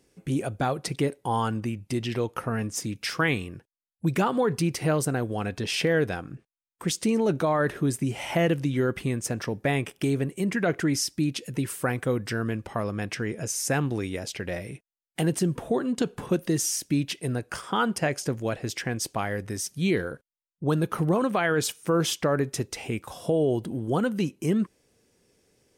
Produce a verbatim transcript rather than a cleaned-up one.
be about to get on the digital currency train. We got more details and I wanted to share them. Christine Lagarde, who is the head of the European Central Bank, gave an introductory speech at the Franco-German Parliamentary Assembly yesterday. And it's important to put this speech in the context of what has transpired this year. When the coronavirus first started to take hold, one of the impacts